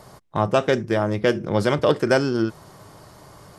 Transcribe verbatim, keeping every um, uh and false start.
اعتقد يعني كده، وزي ما انت قلت ده